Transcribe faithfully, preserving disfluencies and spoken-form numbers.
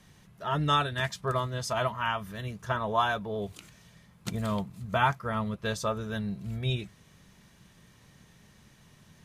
I'm not an expert on this. I don't have any kind of liable, you know, background with this other than me